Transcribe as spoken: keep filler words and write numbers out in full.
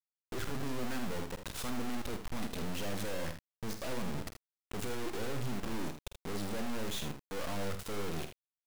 It will be remembered that the fundamental point in Javert, his element, the very air he breathed, was veneration for our authority.